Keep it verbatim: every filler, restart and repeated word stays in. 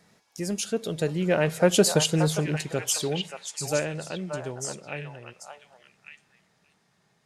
Diesem Schritt unterliege ein falsches Verständnis von Integration und sei eine Angliederung an Einheit.